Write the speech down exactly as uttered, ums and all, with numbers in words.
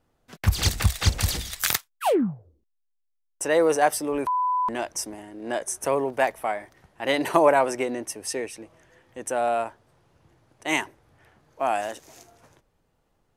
Today was absolutely nuts, man. Nuts. Total backfire. I didn't know what I was getting into, seriously. It's, uh, damn. Wow.